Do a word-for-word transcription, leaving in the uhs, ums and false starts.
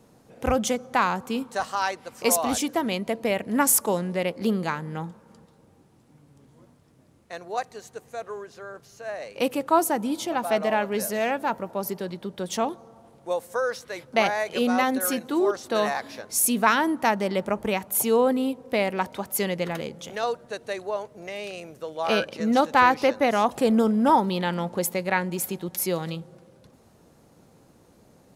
progettati esplicitamente per nascondere l'inganno. E che cosa dice la Federal Reserve a proposito di tutto ciò? Beh, innanzitutto si vanta delle proprie azioni per l'attuazione della legge. E notate però che non nominano queste grandi istituzioni.